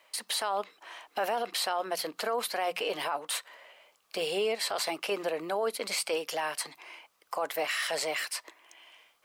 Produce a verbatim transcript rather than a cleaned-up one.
Het is een psalm, maar wel een psalm met een troostrijke inhoud. De Heer zal zijn kinderen nooit in de steek laten, kortweg gezegd.